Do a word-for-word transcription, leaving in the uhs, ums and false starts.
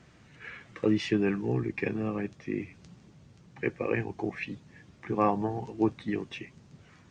Traditionnellement, le canard a été préparé en confit, plus rarement rôti entier.